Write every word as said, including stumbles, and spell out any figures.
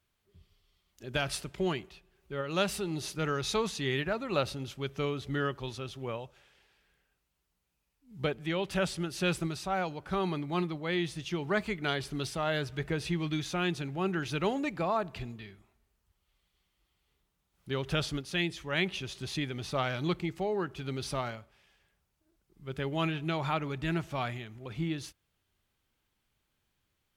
That's the point. There are lessons that are associated, other lessons with those miracles as well. But the Old Testament says the Messiah will come, and one of the ways that you'll recognize the Messiah is because he will do signs and wonders that only God can do. The Old Testament saints were anxious to see the Messiah and looking forward to the Messiah, but they wanted to know how to identify him. Well, he is